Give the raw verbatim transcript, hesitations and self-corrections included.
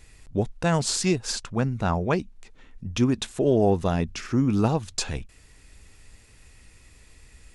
What thou seest when thou wake, do it for thy true love take.